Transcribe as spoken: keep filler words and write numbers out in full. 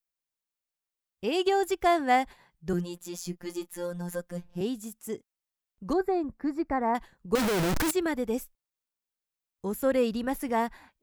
営業時間は土日祝日を除く平日ごぜんくじからごごろくじまでです。恐れ入りますが、